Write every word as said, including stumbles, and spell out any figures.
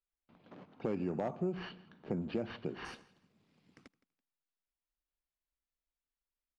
Cladiobathus congestus.